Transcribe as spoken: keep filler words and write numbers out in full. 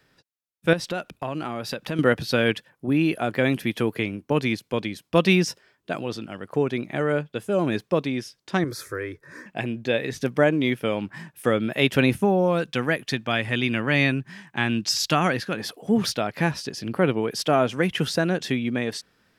First up on our September episode, we are going to be talking Bodies, Bodies, Bodies. That wasn't a recording error. The film is Bodies times three, and uh, it's the brand new film from A twenty-four, directed by Helena Rayan, and star. It's got this all-star cast. It's incredible. It stars Rachel Sennott, who you may have